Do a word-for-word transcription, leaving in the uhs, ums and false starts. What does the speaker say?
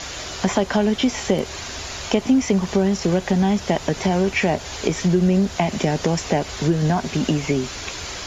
A psychologist said, getting Singaporeans to recognize that a terror threat is looming at their doorstep will not be easy.